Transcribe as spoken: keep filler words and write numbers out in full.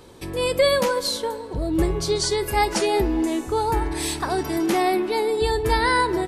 你对我说，我们只是擦肩而过，好的男人有那么